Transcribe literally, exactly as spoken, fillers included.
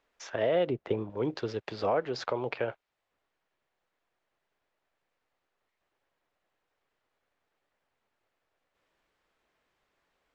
Série? Tem muitos episódios? Como que é?